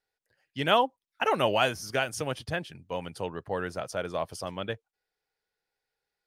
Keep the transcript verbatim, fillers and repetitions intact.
You know, I don't know why this has gotten so much attention, Bowman told reporters outside his office on Monday.